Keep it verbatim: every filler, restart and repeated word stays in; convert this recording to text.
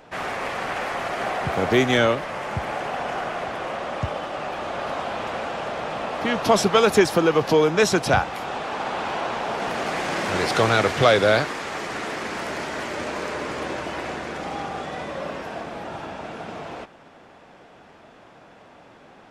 Fabinho. Few possibilities for Liverpool in this attack. And it's gone out of play there.